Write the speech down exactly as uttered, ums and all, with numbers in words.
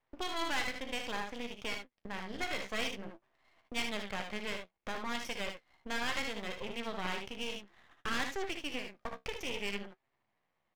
മാഡത്തിന്റെ ക്ലാസ്സിലിരിക്കാൻ നല്ല രസമായിരുന്നു. ഞങ്ങൾ കഥകൾ, തമാശകൾ, നാടകങ്ങൾ എന്നിവ വായിക്കുകയും ആസ്വദിക്കുകയും ഒക്കെ ചെയ്തിരുന്നു.